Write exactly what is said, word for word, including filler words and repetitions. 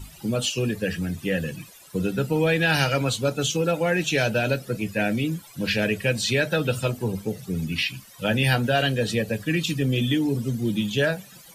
حکومت سولې ته ژمنتیا لري، خو د ده په وینا هغه مثبته سوله غواړي چې عدالت پکې تامین، مشارکت زیات او د خلکو حقوق خوندي شي. غني همدارنګه زیاته کړي چې د ملي اردو بودیجه